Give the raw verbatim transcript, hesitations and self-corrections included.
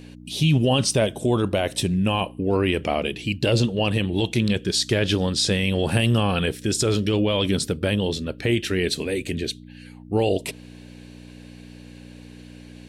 he wants that quarterback to not worry about it. He doesn't want him looking at the schedule and saying, well, hang on, if this doesn't go well against the Bengals and the Patriots, well, they can just roll.